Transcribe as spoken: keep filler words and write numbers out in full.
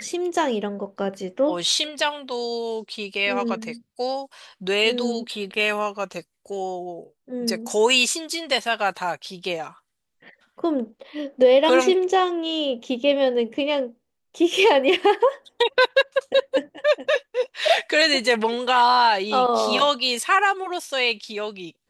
심장 이런 것까지도? 어, 심장도 기계화가 음, 됐고, 뇌도 음, 기계화가 됐고, 이제 음. 거의 신진대사가 다 기계야. 그럼 뇌랑 그럼 심장이 기계면은 그냥 기계 아니야? 그래도 이제 뭔가 이 어, 기억이 사람으로서의 기억이